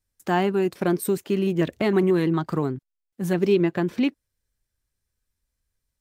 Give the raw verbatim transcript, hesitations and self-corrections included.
отстаивает французский лидер Эммануэль Макрон. За время конфликта